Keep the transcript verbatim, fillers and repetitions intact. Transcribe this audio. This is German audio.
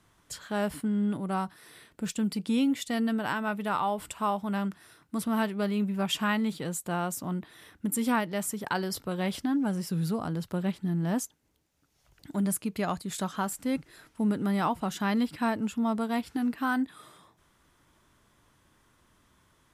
treffen oder bestimmte Gegenstände mit einmal wieder auftauchen. Dann muss man halt überlegen, wie wahrscheinlich ist das. Und mit Sicherheit lässt sich alles berechnen, weil sich sowieso alles berechnen lässt. Und es gibt ja auch die Stochastik, womit man ja auch Wahrscheinlichkeiten schon mal berechnen kann.